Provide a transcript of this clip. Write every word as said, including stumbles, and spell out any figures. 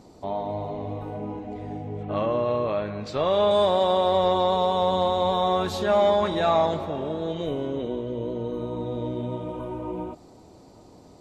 恩泽孝养父母。